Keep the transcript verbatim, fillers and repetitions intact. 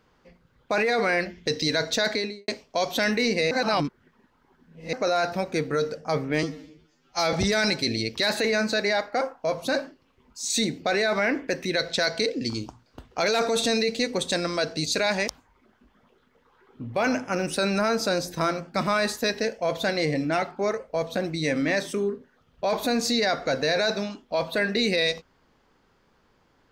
पर्यावरण प्रतिरक्षा के लिए। ऑप्शन डी है कदम पदार्थों के विरुद्ध अभियान के लिए। क्या सही आंसर है आपका? ऑप्शन सी, पर्यावरण प्रतिरक्षा के लिए। अगला क्वेश्चन देखिए, क्वेश्चन नंबर तीसरा है, वन अनुसंधान संस्थान कहाँ स्थित है? ऑप्शन ए है नागपुर, ऑप्शन बी है मैसूर, ऑप्शन सी है आपका देहरादून, ऑप्शन डी है